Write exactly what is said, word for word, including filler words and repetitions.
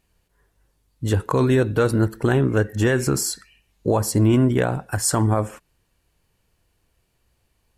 Jacoliot does not claim that Jesus was in India as some have.